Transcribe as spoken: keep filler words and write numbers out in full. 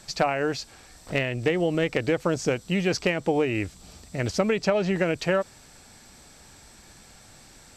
tires, and they will make a difference that you just can't believe. And if somebody tells you you're going to tear up